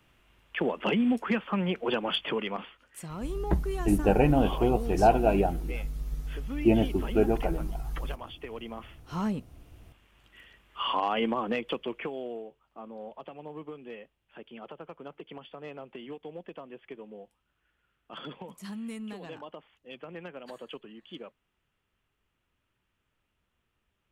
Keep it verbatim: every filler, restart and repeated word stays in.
今日は材木屋さんにお邪魔しております。材木屋さん。El terreno de juego se larga y amplio. Tiene su suelo calentado. お邪魔しております。はい。はい、まあね、ちょっと今日あの頭の部分で最近暖かくなってきましたねなんて言おうと思ってたんですけども、あの残念ながら、ね、また、えー、残念ながらまたちょっと雪が